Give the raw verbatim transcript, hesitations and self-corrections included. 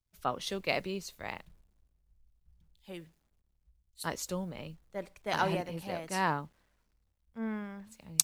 fault. She'll get abused for it. Who? Like Stormy. The, the, oh yeah, the kid. Girl. Mm. That's the only